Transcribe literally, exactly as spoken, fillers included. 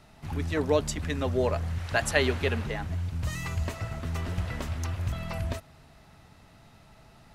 with your rod tip in the water. That's how you'll get them down there.